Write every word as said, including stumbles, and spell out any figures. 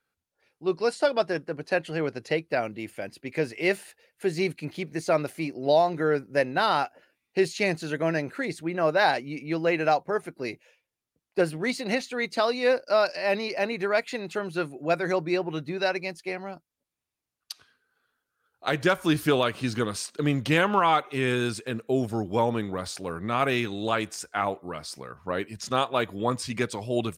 Luke, let's talk about the, the potential here with the takedown defense, because if Fiziev can keep this on the feet longer than not, his chances are going to increase. We know that. You, you laid it out perfectly. Does recent history tell you uh, any any direction in terms of whether he'll be able to do that against Gamrot? I definitely feel like he's going to – I mean, Gamrot is an overwhelming wrestler, not a lights-out wrestler, right? It's not like once he gets a hold of